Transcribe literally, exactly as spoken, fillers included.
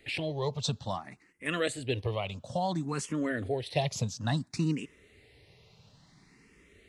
National Roper Supply. N R S has been providing quality Western wear and horse tack since nineteen eighty.